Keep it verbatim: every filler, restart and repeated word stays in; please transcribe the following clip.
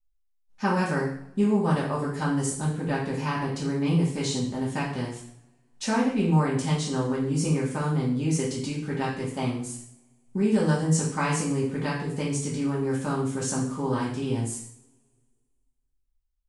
However, you will want to overcome this unproductive habit to remain efficient and effective. Try to be more intentional when using your phone and use it to do productive things. Read eleven surprisingly productive things to do on your phone for some cool ideas.